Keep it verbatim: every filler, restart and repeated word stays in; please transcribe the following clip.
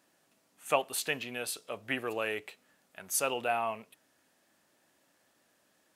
felt the stinginess of Beaver Lake and settled down.